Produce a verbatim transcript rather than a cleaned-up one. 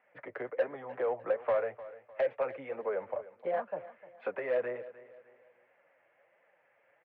Vi skal købe alle med julegaver på Black Friday. Ha' en strategi, inden du går hjemmefra. Ja, okay. Så det er det.